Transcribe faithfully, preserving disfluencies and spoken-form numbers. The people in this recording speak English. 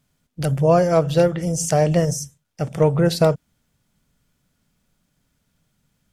The boy observed in silence the progress of